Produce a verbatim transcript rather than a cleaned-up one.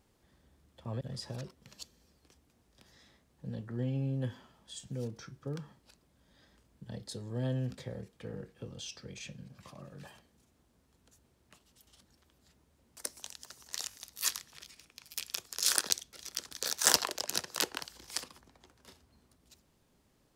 Tommy, nice hat. And the green Snow Trooper, Knights of Ren character illustration card.